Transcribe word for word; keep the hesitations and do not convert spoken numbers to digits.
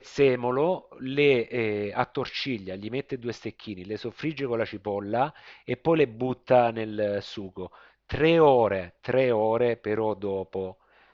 semolo, le eh, attorciglia, gli mette due stecchini, le soffrigge con la cipolla e poi le butta nel sugo. Tre ore, tre ore però dopo.